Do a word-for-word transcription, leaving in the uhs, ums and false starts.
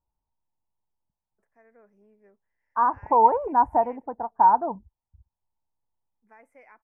O cara era horrível. Ah, Aí foi? Na série ele foi trocado? Vai ser, a